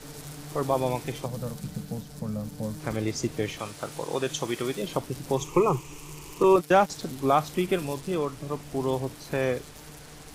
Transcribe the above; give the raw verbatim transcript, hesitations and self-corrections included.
ওর বাবা মাকে সহ ধরো কিছু পোস্ট করলাম, ওর ফ্যামিলির সিচুয়েশন, তারপর ওদের ছবি টবি দিয়ে সব কিছু পোস্ট করলাম। তো জাস্ট লাস্ট উইকের মধ্যে ওর ধরো পুরো হচ্ছে